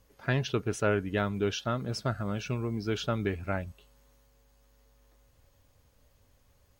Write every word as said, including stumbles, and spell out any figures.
پنج تا پسر دیگه هم داشتم، اسم همه‌شون رو میذاشتم بهرنگ.